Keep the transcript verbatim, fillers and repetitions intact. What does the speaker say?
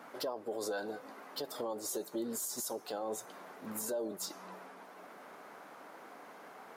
Gare Bourzane, quatre-vingt-dix-sept mille six cent quinze Dzaoudzi